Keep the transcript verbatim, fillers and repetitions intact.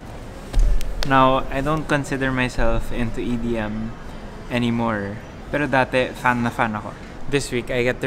Now, I don't consider myself into E D M anymore. Pero dati, fan na fan ako. This week, I get to